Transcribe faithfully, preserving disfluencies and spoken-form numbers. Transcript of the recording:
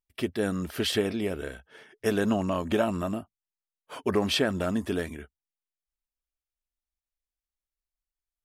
säkert en försäljare eller någon av grannarna, och de kände han inte längre.